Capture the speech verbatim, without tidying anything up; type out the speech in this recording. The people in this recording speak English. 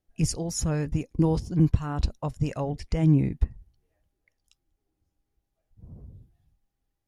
is also the northern part of the Old Danube.